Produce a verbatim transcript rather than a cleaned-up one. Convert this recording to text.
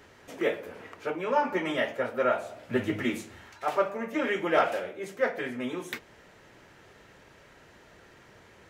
Спектр. Чтобы не лампы менять каждый раз для теплиц, а подкрутил регуляторы, и спектр изменился.